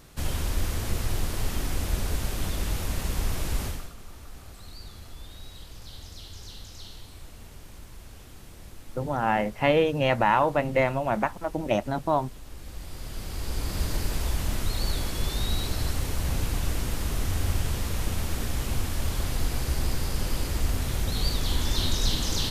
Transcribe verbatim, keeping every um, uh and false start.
Đúng rồi, thấy nghe bảo ban đêm ở ngoài Bắc nó cũng đẹp nữa phải không?